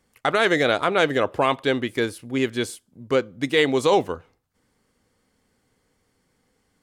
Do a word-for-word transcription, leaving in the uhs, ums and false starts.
I'm not even gonna. I'm not even gonna prompt him because we have just. But the game was over.